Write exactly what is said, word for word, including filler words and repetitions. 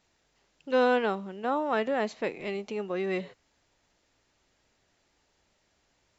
No, no, no. Now I don't expect anything about you eh.